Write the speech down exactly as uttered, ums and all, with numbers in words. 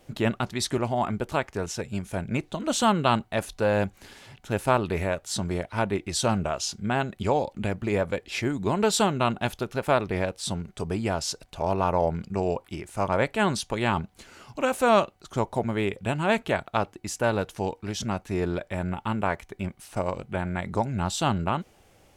att vi skulle ha en betraktelse inför nittonde söndagen efter trefaldighet som vi hade i söndags. Men ja, det blev tjugonde söndagen efter trefaldighet som Tobias talade om då i förra veckans program. Och därför så kommer vi den här veckan att istället få lyssna till en andakt inför den gångna söndagen.